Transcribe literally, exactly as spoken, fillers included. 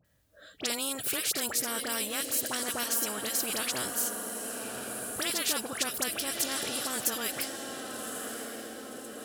Menin flyktingslager jetzt eine Bastion des Widerstands. Britischer Botschafter Kepler, Ivan zurück.